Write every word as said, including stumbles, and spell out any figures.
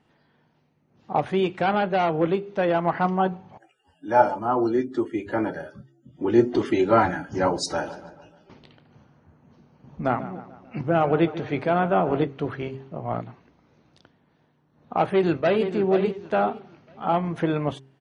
أفي كندا ولدت يا محمد؟ لا، ما ولدت في كندا، ولدت في غانا يا أستاذ. نعم، ما ولدت في كندا، ولدت في غانا. أفي البيت ولدت أم في المستشفى؟